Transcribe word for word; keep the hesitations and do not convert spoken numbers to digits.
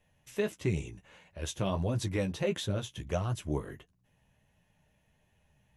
fifteen, as Tom once again takes us to God's Word.